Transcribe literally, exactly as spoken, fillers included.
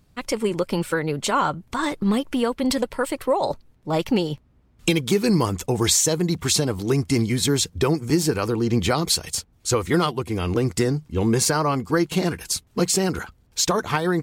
actively looking for a new job, but might be open to the perfect role, like me. In a given month, over seventy percent of LinkedIn users don't visit other leading job sites. So if you're not looking on LinkedIn, you'll miss out on great candidates like Sandra. Start hiring